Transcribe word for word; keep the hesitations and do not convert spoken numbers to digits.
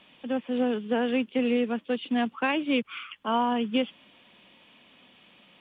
за жителей Восточной Абхазии. Если